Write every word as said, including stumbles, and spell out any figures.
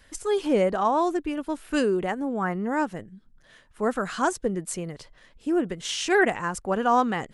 Hastily hid all the beautiful food and the wine in her oven, for if her husband had seen it, he would have been sure to ask what it all meant.